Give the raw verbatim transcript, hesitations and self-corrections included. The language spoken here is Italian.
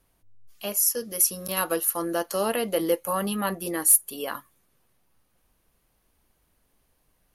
Esso designava il fondatore dell'eponima dinastia.